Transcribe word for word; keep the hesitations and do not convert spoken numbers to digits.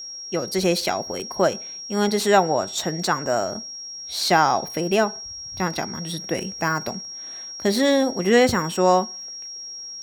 有这些小回馈，因为这是让我成长的小肥料，这样讲嘛，就是对大家懂。可是我就在想说，